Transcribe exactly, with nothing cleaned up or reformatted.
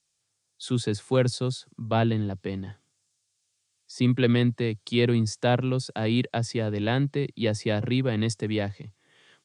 Sus esfuerzos valen la pena. Simplemente quiero instarlos a ir hacia adelante y hacia arriba en este viaje,